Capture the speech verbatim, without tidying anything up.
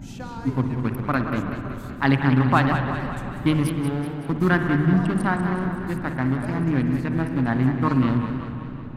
Y por supuesto para el tenis. Alejandro Paya, quien estuvo durante muchos años destacándose a nivel internacional en torneos